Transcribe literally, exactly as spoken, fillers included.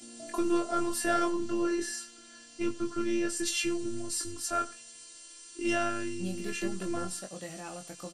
Quando anunciaram o dois, eu procurei assistir um, assim, sabe? E aí... Někdy film Domour se odehrála taková